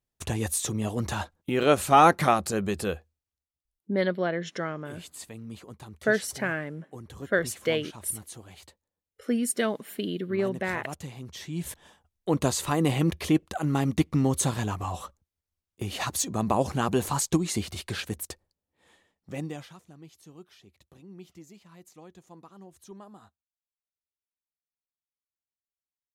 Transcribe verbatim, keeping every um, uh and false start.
er jetzt zu mir runter. Ihre Fahrkarte, bitte. Men of Letters drama. Ich zwäng mich unterm Tisch First time. Und rück First mich vom Schaffner zurecht. Please don't feed real bats. Meine Krawatte hängt schief und das feine Hemd klebt an meinem dicken Mozzarella-Bauch. Ich hab's überm Bauchnabel fast durchsichtig geschwitzt. Wenn der Schaffner mich zurückschickt, bringen mich die Sicherheitsleute vom Bahnhof zu Mama.